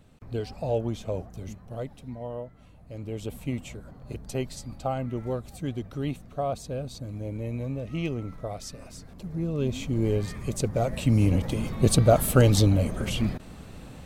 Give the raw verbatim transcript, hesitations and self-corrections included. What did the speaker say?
There's always hope. There's bright tomorrow, and there's a future. It takes some time to work through the grief process and then in, in the healing process. The real issue is it's about community. It's about friends and neighbors.